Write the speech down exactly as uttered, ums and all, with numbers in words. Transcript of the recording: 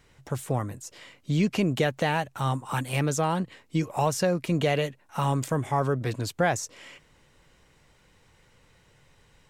performance. You can get that um, on Amazon. You also can get it um, from Harvard Business Press.